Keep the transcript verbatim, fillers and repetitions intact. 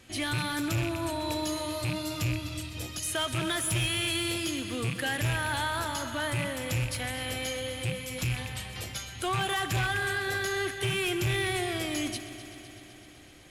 जानो सब नसीब कराबर छै, तोरा गलती ने